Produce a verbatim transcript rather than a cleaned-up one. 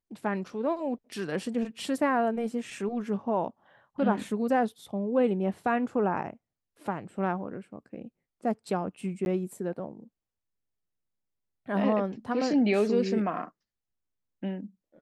反刍动物指的是就是吃下了那些食物之后，会把食物再从胃里面翻出来、嗯、反出来，或者说可以再嚼咀嚼一次的动物。然后他们、哎、不是牛就是马。嗯